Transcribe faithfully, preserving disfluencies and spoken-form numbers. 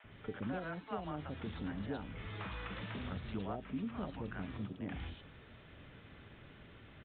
Kebenaran selama satu setengah jam. Rasio Wapi melaporkan untuknya.